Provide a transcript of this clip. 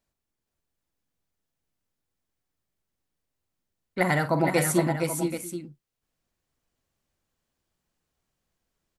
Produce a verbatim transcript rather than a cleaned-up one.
Claro, como que sí, como que sí.